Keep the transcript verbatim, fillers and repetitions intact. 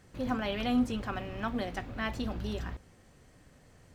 พี่ทำอะไรไม่ได้จริงๆค่ะมันนอกเหนือจากหน้าที่ของพี่ค่ะ